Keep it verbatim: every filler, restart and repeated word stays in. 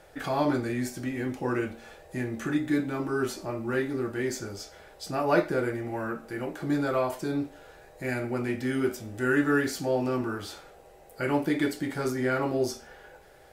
Common, they used to be imported in pretty good numbers on regular basis. It's not like that anymore. They don't come in that often, and when they do, it's very, very small numbers. I don't think it's because the animals